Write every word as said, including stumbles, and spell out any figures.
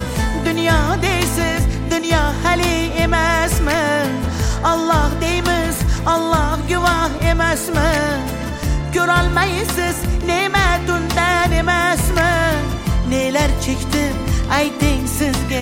Dünya deysiz, dünya həli eməsmi? Allah deyimiz, Allah güvah eməsmi? Görəlməyisiz, nemətündən eməsmi? Nelər çəkdim, ayting sizge